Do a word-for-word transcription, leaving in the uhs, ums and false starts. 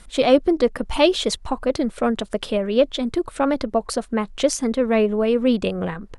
She opened a capacious pocket in front of the carriage and took from it a box of matches and a railway reading lamp.